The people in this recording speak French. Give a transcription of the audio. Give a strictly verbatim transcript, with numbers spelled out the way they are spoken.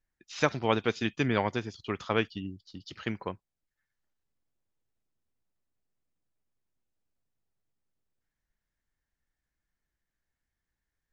Certes, on peut avoir des facilités, mais en réalité, c'est surtout le travail qui, qui, qui prime, quoi.